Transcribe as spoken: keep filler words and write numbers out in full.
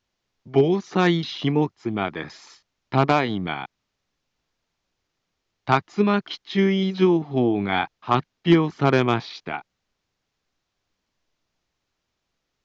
防災下妻です。ただいま。竜巻注意情報が発表されました。